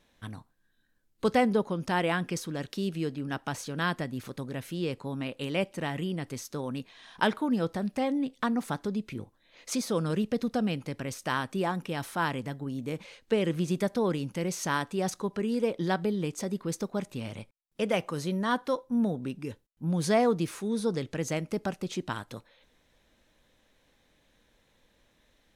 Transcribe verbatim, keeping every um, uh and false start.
potendo contare anche sull'archivio di un'appassionata di fotografie come Elettra Rina Testoni, alcuni ottantenni hanno fatto di più. Si sono ripetutamente prestati anche a fare da guide per visitatori interessati a scoprire la bellezza di questo quartiere. Ed è così nato Mubig, Museo Diffuso del Presente Partecipato,